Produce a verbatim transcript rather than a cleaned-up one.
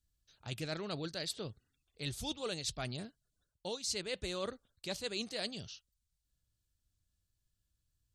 Hay que darle una vuelta a esto. El fútbol en España hoy se ve peor que hace veinte años.